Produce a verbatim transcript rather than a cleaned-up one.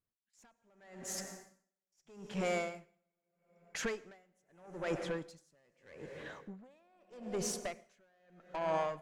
supplements, skincare, treatments, and all the way through to surgery. Where in this spectrum of